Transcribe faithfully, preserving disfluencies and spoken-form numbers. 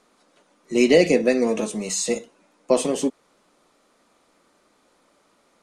Le idee che vengono trasmesse possono subire